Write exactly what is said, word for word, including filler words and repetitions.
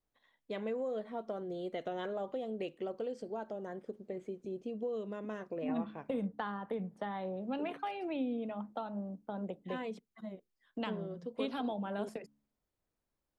ยังไม่เวอร์เท่าตอนนี้แต่ตอนนั้นเราก็ยังเด็กเราก็รู้สึกว่าตอนนั้นคือมันเป็นซีจีที่เวอร์มากๆแล้วมันอะค่ะตื่นตาตื่นใจมันไม่ค่อยมีเนาะตอนตอนเด็ใช่กใช่ๆหนัเอองทุกคนก็ที่ทำออกมาแล้วสวย